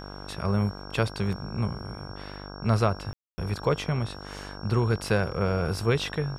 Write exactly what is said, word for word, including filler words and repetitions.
але ми часто від, ну, назад відкочуємось. Друге – це е, звички.